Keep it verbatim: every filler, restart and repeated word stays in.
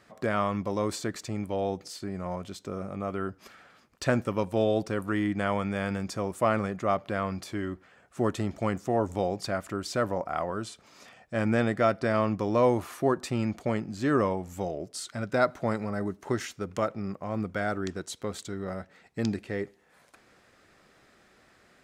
down below sixteen volts, you know, just a, another tenth of a volt every now and then until finally it dropped down to fourteen point four volts after several hours. And then it got down below fourteen point zero volts. And at that point, when I would push the button on the battery that's supposed to uh, indicate